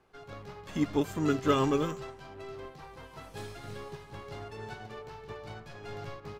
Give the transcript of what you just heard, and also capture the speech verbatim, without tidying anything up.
People from Andromeda.